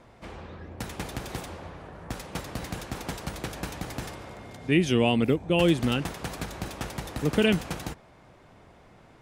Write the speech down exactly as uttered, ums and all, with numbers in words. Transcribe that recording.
These are armoured up guys, man. Look at him.